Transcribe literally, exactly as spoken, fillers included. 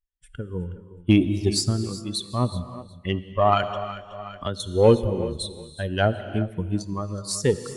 After all, he is the son of his father, and Bart, as Walter was, I loved him for his mother's sake.